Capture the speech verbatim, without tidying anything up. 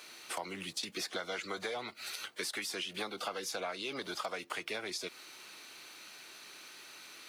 Formule du type esclavage moderne, parce qu'il s'agit bien de travail salarié, mais de travail précaire. Et